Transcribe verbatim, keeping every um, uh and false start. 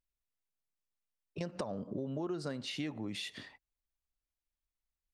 Então, o Muros Antigos